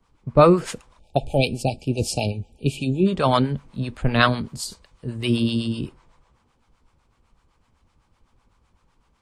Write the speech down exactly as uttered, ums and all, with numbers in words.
both operate exactly the same. If you read on, you pronounce the